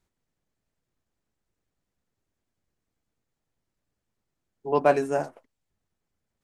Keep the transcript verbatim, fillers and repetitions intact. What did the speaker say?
Globalizado.